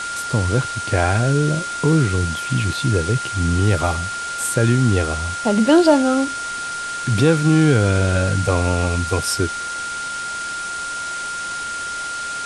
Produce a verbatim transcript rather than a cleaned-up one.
C'est en vertical. Aujourd'hui, je suis avec Mira. Salut Mira. Salut Benjamin. Bienvenue euh, dans, dans ce